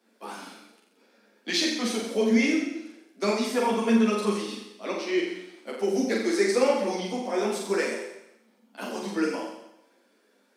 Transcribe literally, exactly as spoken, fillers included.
L'échec peut se produire dans différents domaines de notre vie. Alors j'ai pour vous quelques exemples au niveau, par exemple, scolaire. Un redoublement.